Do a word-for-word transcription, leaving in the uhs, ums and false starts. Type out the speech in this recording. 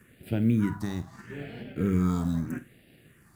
famille était euh,